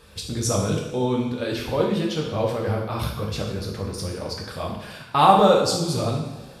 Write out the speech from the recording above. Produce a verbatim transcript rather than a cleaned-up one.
gesammelt und äh, ich freue mich jetzt schon drauf, weil wir haben, ach Gott, ich habe wieder so tolle Zeug ausgekramt. Aber Susan,